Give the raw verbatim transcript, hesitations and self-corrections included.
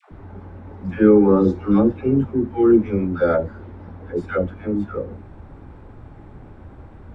There was nothing to hold him back except himself.